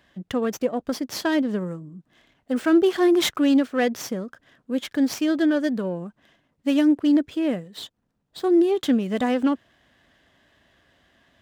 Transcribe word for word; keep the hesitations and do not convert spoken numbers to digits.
towards the opposite side of the room, and from behind a screen of red silk, which concealed another door, the young queen appears, so near to me that I have not...